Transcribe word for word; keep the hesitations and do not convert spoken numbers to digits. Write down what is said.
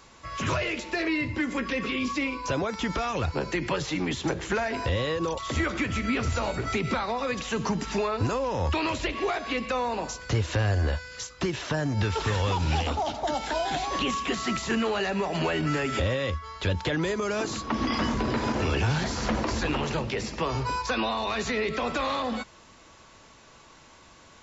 Je croyais que je t'avais de plus foutre les pieds ici. C'est à moi que tu parles. Bah, t'es pas Seamus McFly. Eh non. Sûr que tu lui ressembles. Tes parents avec ce coupe-poing. Non. Ton nom c'est quoi, pied tendre? Stéphane. Stéphane de Forum. Qu'est-ce que c'est que ce nom à la mort moelle-neuil? Eh, hey, tu vas te calmer, Molosse? Molosse? Ce nom je l'encaisse pas. Ça me rend enragé, t'entends?